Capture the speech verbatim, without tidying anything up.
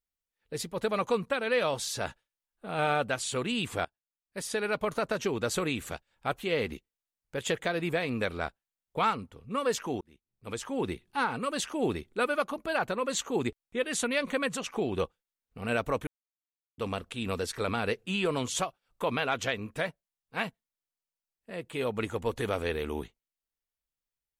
Le si potevano contare le ossa. Ah, da Sorifa. E se l'era portata giù da Sorifa, a piedi, per cercare di venderla. Quanto? Nove scudi. Nove scudi? Ah, nove scudi. L'aveva comprata nove scudi e adesso neanche mezzo scudo. Non era proprio Don Marchino ad esclamare: io non so com'è la gente? Eh? E che obbligo poteva avere lui?